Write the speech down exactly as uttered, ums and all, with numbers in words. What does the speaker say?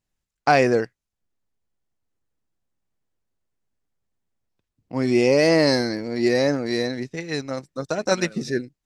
Either. Muy bien, muy bien, muy bien. ¿Viste? No, no estaba tan difícil.